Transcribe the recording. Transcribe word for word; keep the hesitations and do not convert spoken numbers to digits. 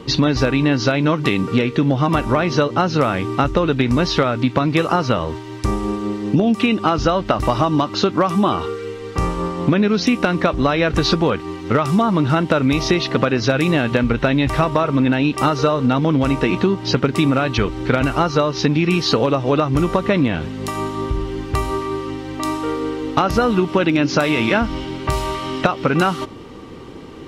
Isma Zarina Zainuddin yaitu Muhammad Rizal Azrai atau lebih mesra dipanggil Azal. Mungkin Azal tak faham maksud Rahmah. Menerusi tangkap layar tersebut, Rahmah menghantar mesej kepada Zarina dan bertanya khabar mengenai Azal, namun wanita itu seperti merajuk kerana Azal sendiri seolah-olah melupakannya. Azal lupa dengan saya ya? Tak pernah.